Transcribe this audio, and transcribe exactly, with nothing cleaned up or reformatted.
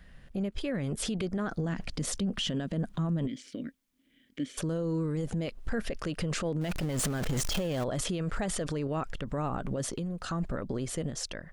In appearance, he did not lack distinction of an ominous sort. The slow, rhythmic, perfectly controlled mechanism of his tail as he impressively walked abroad was incomparably sinister.